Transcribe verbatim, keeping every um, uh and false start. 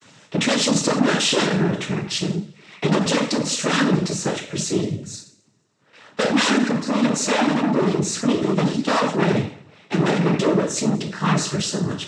The Church shall still not share in our connection and objected strongly to such proceedings. But man complained sadly and breathed sweetly that he gave way and let her do what seemed to cause her so much